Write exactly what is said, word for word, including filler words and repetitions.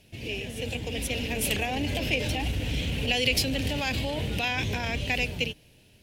Eh, centros comerciales han cerrado en esta fecha. La Dirección del Trabajo va a caracterizar